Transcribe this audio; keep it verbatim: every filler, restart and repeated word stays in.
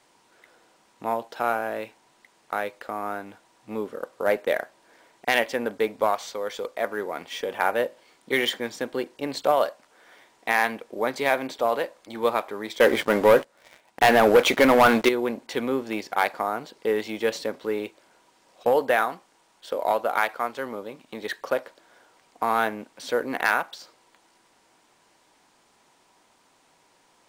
multi-icon mover right there. And it's in the Big Boss store, so everyone should have it. You're just going to simply install it. And once you have installed it, you will have to restart your Springboard. And then what you're going to want to do when, to move these icons is you just simply hold down so all the icons are moving. You just click on certain apps.